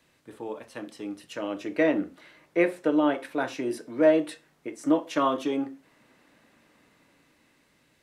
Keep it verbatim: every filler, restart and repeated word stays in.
before attempting to charge again. If the light flashes red, it's not charging.